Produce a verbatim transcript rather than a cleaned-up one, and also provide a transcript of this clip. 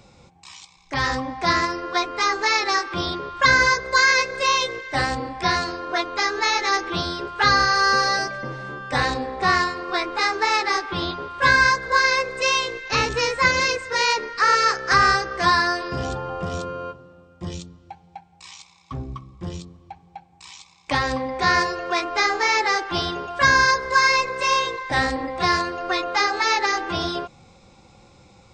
Gung gung went the little green frog one day. Gung gung went the little green frog. Gung gung went the little green frog one day, and his eyes went all gung. Gung gung went the little green frog one day. Gung gung went the little green